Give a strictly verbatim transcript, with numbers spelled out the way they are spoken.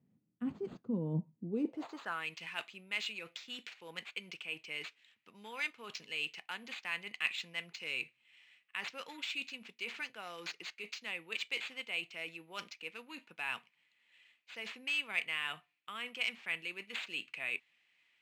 At its core, Whoop is designed to help you measure your key performance indicators, but more importantly, to understand and action them too. As we're all shooting for different goals, it's good to know which bits of the data you want to give a whoop about. So for me right now, I'm getting friendly with the sleep coat.